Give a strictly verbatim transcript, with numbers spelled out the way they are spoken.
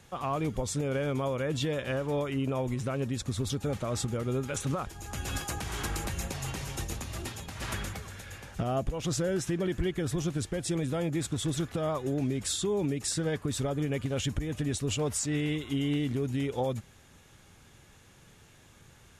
ali u poslednje vreme malo ređe, evo i novog izdanja Disko susreta na talasu Beograda dvesta dva. A, prošle sedmice ste imali prilike da slušate specijalno izdanje Disko susreta u miksu, mikseve koji su radili neki naši prijatelji, slušalci i ljudi od